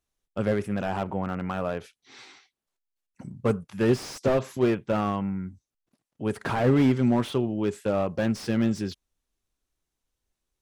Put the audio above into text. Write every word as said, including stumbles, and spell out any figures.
of everything that I have going on in my life. But this stuff with um with Kyrie, even more so with uh, Ben Simmons, is